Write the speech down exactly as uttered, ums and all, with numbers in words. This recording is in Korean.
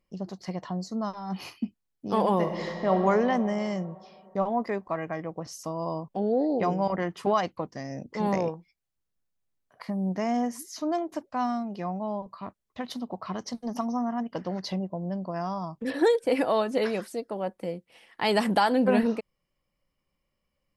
이것도 되게 단순한 이유인데, 내가 어어. 원래는 영어 교육과를 가려고 했어. 오. 영어를 좋아했거든. 근데, 어. 근데 수능 특강 영어 가- 펼쳐놓고 가르치는 상상을 하니까 너무 재미가 없는 거야. 재, 어, 재미없을 것 같아. 아니, 나, 나는 그래, 그런